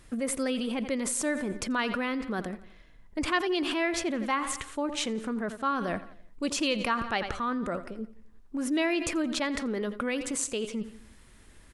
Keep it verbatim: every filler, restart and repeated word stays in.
This lady had been a servant to my grandmother, and having inherited a vast fortune from her father, which he had got by pawnbroking, was married to a gentleman of great estate in